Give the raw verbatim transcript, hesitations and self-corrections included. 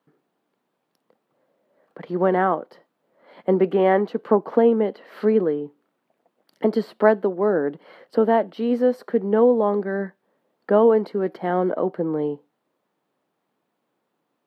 But he went out and began to proclaim it freely and to spread the word, so that Jesus could no longer go into a town openly.